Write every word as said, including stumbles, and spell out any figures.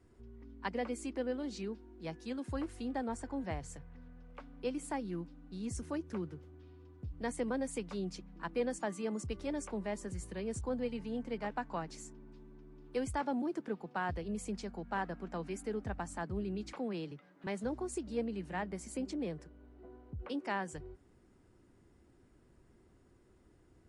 Agradeci pelo elogio, e aquilo foi o fim da nossa conversa. Ele saiu, e isso foi tudo. Na semana seguinte, apenas fazíamos pequenas conversas estranhas quando ele vinha entregar pacotes. Eu estava muito preocupada e me sentia culpada por talvez ter ultrapassado um limite com ele, mas não conseguia me livrar desse sentimento. Em casa,